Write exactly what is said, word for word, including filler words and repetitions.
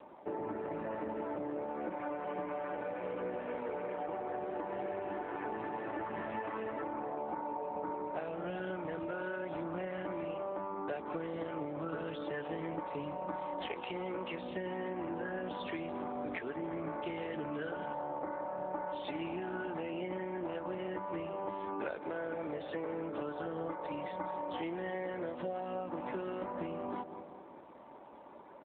Drinking, kissing in the street, we couldn't get enough. See you laying there with me, like my missing puzzle piece, dreaming of what we could be.